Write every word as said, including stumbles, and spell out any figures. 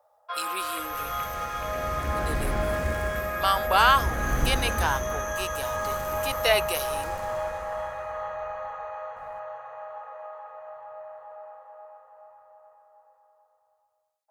erighị nri. Ma mgbe ahụ gịnị ka akụ gị ga-adị? Nkịta egeghị